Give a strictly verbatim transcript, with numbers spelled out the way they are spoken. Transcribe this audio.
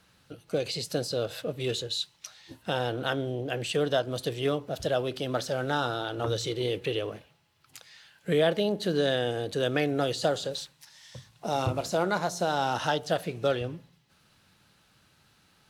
coexistence of, of uses. And I'm, I'm sure that most of you, after a week in Barcelona, know the city pretty well. Regarding to the, to the main noise sources, uh, Barcelona has a high traffic volume